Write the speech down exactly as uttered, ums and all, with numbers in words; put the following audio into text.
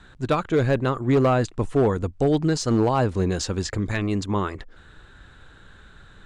The doctor had not realized before the boldness and liveliness of his companion's mind.